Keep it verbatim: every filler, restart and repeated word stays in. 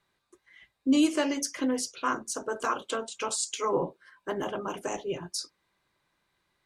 Ni ddylid cynnwys plant a byddardod dros dro yn yr ymarferiad.